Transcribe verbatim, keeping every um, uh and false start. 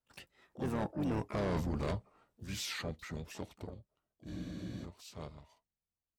devant Uno. Ah voilà, vice-champion sortant, et Sar.